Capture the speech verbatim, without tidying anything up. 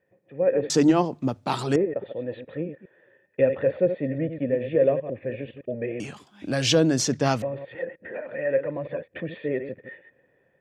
Tu vois, le Seigneur m'a parlé par son esprit, et après ça, c'est lui qui l'agit alors qu'on fait juste obéir. La jeune, elle s'était avancée, elle pleurait, elle a commencé à tousser.